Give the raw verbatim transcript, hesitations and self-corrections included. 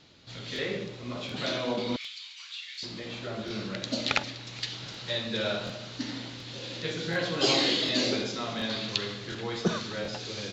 Okay? I'm not sure if I know all the motions to make sure I'm doing them right. And uh, if the parents want to help, they can, but it's not mandatory. If your voice needs rest, go ahead.